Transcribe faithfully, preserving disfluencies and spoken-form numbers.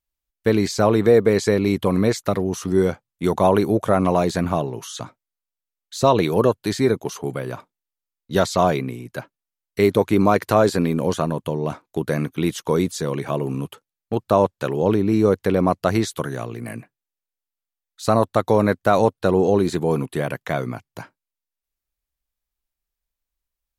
Pelissä oli V B C-liiton mestaruusvyö, joka oli ukrainalaisen hallussa. Sali odotti sirkushuveja. Ja sai niitä. Ei toki Mike Tysonin osanotolla, kuten Klitschko itse oli halunnut, mutta ottelu oli liioittelematta historiallinen. Sanottakoon, että ottelu olisi voinut jäädä käymättä.